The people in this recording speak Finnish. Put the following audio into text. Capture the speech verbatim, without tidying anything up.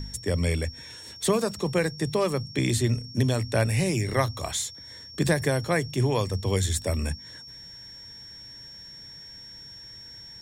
meille. Soitatko Pertti toivebiisin nimeltään Hei rakas? Pitäkää kaikki huolta toisistanne.